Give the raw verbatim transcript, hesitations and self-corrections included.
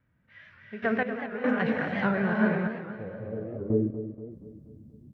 Vítám tady Staška. Ahoj.